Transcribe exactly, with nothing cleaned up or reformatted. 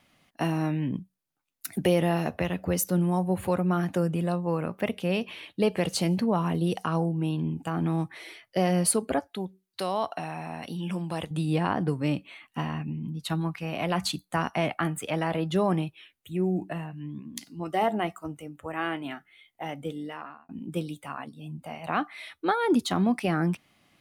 um, per, per questo nuovo formato di lavoro, perché le percentuali aumentano, eh, soprattutto Uh, in Lombardia, dove um, diciamo che è la città, è, anzi è la regione più um, moderna e contemporanea uh, della, dell'Italia intera, ma diciamo che anche